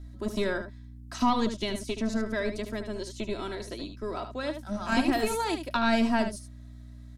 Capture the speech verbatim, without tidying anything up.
with your college dance teachers are very different than the studio owners that you grew up with. Uh-huh. I feel like I had